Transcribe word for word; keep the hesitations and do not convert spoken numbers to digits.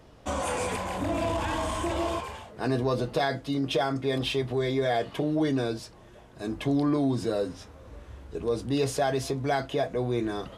And it was a tag team championship where you had two winners and two losers. It was B S R D C Black Cat the winner